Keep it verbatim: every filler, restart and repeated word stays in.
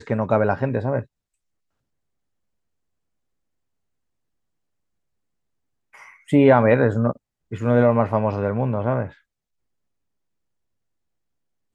que no cabe la gente, ¿sabes? Sí, a ver, es uno, es uno de los más famosos del mundo, ¿sabes?